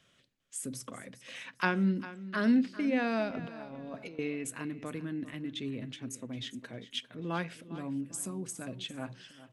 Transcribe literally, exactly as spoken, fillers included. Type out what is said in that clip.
subscribe. Um, Anthea Barr is an embodiment, energy and transformation coach, a lifelong soul searcher,